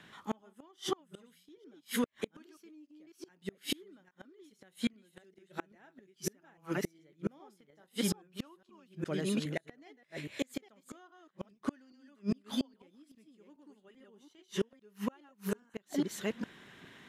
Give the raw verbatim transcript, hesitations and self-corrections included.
En revanche, un biofilm est polysémique. Un biofilm, c'est un film biodégradable qui sert à envelopper les aliments, c'est un film bio qui pour la survie de la planète, et c'est encore une colonie de micro-organismes qui recouvrent les rochers de voile percées.